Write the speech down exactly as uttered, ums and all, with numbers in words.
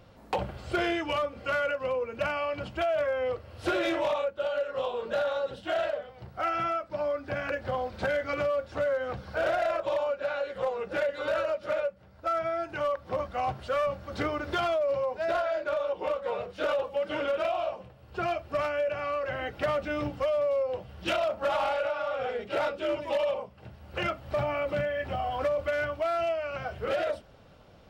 C one thirty rolling down the trail. C one thirty rolling down the trail. Airborne Daddy gonna take a little trail. Airborne Daddy gonna take a little trip. Stand up, hook up, shuffle to the door. Stand up, hook up, shuffle to the door. Jump right out and count to four. Jump right out and count to four. If I may not open wide. Yes.